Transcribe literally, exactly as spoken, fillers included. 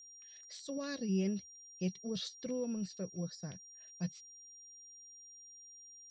Swaar reën het oorstromings veroorsaak wat